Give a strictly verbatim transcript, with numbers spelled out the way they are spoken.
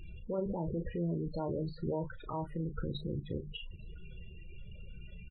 one thousand three hundred dollars walked off in the personal church.